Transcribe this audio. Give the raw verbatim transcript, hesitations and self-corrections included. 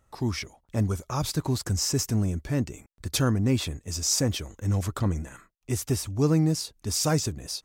crucial. And with obstacles consistently impending, determination is essential in overcoming them. It's this willingness, decisiveness,